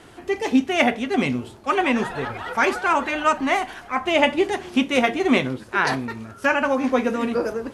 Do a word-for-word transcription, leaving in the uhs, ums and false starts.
දෙක හිතේ හැටියට මෙනුස්. ඔන්න මෙනුස් දෙක. ෆයිව් ස්ටාර් හොටෙල් වලත් නෑ අතේ හැටියට හිතේ හැටියට මෙනුස්. අන්න. සරලට කොකින් කොයිකද ඕනි?